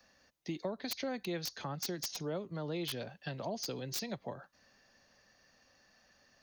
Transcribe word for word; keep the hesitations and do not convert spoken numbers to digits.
The orchestra gives concerts throughout Malaysia and also in Singapore.